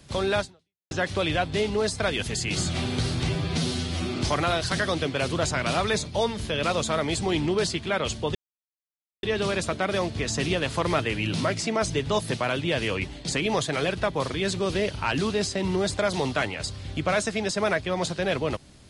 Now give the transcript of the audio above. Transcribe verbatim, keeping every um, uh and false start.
Con las noticias de actualidad de nuestra diócesis. Jornada en Jaca con temperaturas agradables, once grados ahora mismo y nubes y claros. Podría llover esta tarde, aunque sería de forma débil. Máximas de doce para el día de hoy. Seguimos en alerta por riesgo de aludes en nuestras montañas. Y para este fin de semana, ¿qué vamos a tener? Bueno,